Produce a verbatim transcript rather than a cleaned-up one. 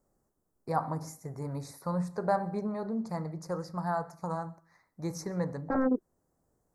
yapmak istediğim iş. Sonuçta ben bilmiyordum ki hani bir çalışma hayatı falan geçirmedim.